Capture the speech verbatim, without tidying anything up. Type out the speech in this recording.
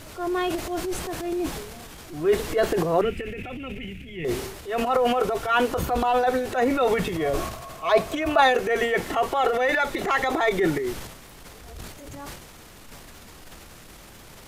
कमाई की कोशिश तो कइने वेस्टिया से घर चलते तब न बुझतिए एमहर उमर दुकान पर सामान लेबे तही में उठ गेल आई की मार देली एक थप्पड़ वहीरा पिठा के भाग गेली